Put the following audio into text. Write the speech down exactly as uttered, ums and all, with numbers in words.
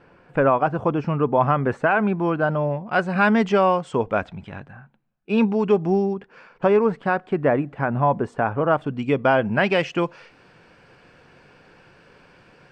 فراغت خودشون رو با هم به سر می بردن و از همه جا صحبت می کردن. این بود و بود تا یه روز کبک دری تنها به صحرا رفت و دیگه بر نگشت و